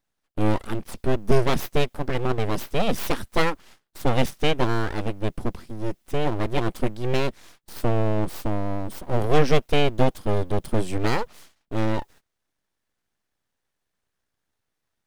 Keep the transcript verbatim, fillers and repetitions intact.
euh, un petit peu dévastés, complètement dévastés. Et certains sont restés dans, avec des propriétés, on va dire, entre guillemets, sont, sont, sont, ont rejeté d'autres, d'autres humains. Euh,